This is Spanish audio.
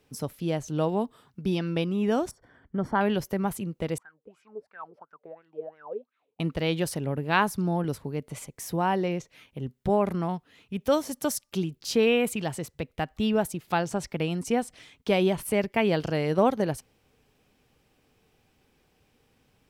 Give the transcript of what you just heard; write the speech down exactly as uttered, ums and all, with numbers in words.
Sofía Slobo. Bienvenidos. No saben los temas interesantísimos que vamos a tocar el día de hoy. Entre ellos el orgasmo, los juguetes sexuales, el porno y todos estos clichés y las expectativas y falsas creencias que hay acerca y alrededor de las